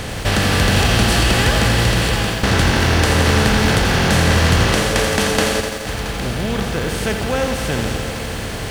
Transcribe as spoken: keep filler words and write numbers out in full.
Wurde sequencen.